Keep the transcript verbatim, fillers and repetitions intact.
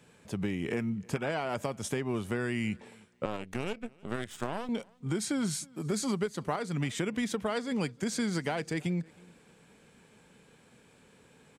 to be. And today I, I thought the stable was very uh, good, very strong. This is this is a bit surprising to me. Should it be surprising? Like, this is a guy taking